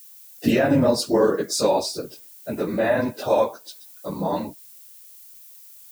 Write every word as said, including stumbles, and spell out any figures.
The animals were exhausted, and the man talked among